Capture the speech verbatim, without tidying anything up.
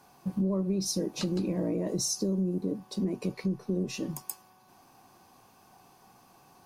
More research in the area is still needed to make a conclusion.